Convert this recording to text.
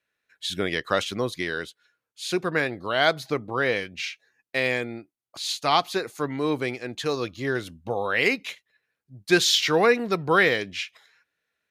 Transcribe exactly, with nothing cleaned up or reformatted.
She's going to get crushed in those gears. Superman grabs the bridge and stops it from moving until the gears break, destroying the bridge.